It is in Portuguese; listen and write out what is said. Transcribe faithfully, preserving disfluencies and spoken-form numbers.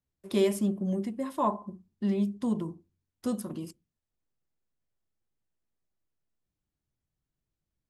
Fiquei assim, com muito hiperfoco. Li tudo, tudo sobre isso.